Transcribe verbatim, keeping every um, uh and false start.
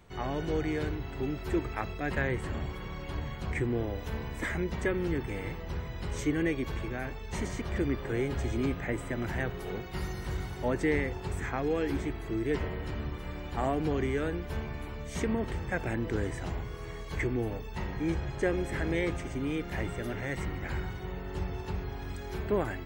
아오모리현 동쪽 앞바다에서 규모 삼 점 육의 진원의 깊이가 칠십 킬로미터인 지진이 발생을 하였고, 어제 사월 이십구일에도 아오모리현 시모키타 반도에서 규모 이 점 삼의 지진이 발생을 하였습니다. 또한